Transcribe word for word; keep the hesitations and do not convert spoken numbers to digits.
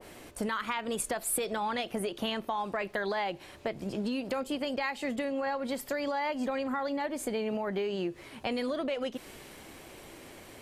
to not have any stuff sitting on it because it can fall and break their leg. But you, don't you think Dasher's doing well with just three legs? You don't even hardly notice it anymore, do you? And in a little bit we can